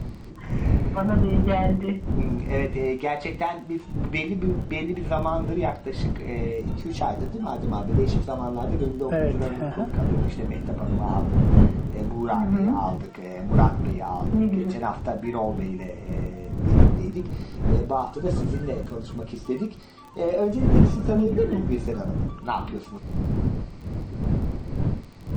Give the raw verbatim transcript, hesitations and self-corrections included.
Bana da geldi. Evet, e, gerçekten biz belli bir belli bir zamandır, yaklaşık iki üç aydır değil mi Adem abi? Değişik zamanlarda gönüllü okuyucularımız evet. kalıyor. İşte Mehtap Hanım'ı aldık, e, Buğra Bey'i aldık, e, Murat Bey'i aldık. Geçen hafta Birol Bey'le e, birlikteydik. E, bu hafta da sizinle konuşmak istedik. E, öncelikle sizi tanıyabilir miyim Gülsen Hanım? Ne yapıyorsunuz?